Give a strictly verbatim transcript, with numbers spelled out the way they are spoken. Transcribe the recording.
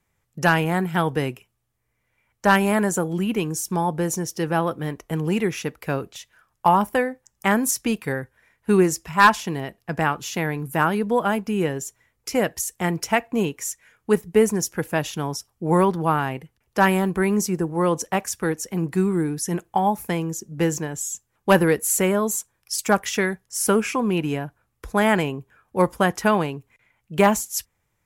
Diane Helbig. Diane is a leading small business development and leadership coach, author, and speaker who is passionate about sharing valuable ideas, tips, and techniques with business professionals worldwide. Diane brings you the world's experts and gurus in all things business, whether it's sales, structure, social media, planning, or plateauing. Guests